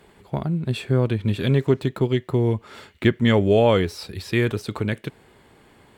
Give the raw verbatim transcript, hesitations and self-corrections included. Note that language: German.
An? Ich höre dich nicht. Eniko Tikoriko, gib mir Voice. Ich sehe, dass du connected